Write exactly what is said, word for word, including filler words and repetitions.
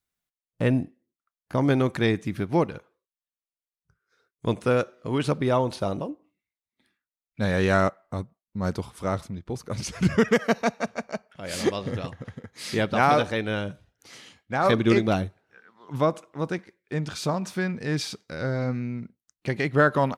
En kan men ook creatiever worden? Want uh, hoe is dat bij jou ontstaan dan? Nou ja, jij had mij toch gevraagd om die podcast te doen. Oh ja, dat was het wel. Je hebt daar nou, verder geen, uh, nou, geen bedoeling ik, bij. Wat, wat ik interessant vind is... Um, kijk, ik werk al een